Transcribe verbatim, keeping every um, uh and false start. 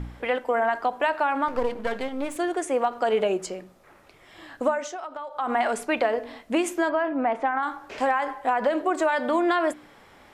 Hospital કોરોનાના કપરા કાળમાં ગરીબ દર્દીઓની નિઃશુલ્ક સેવા કરી રહી છે। વર્ષો અગાઉ આ હોસ્પિટલ વિસનગર, મહેસાણા, થરાદ, રાધનપુર જેવા દૂરના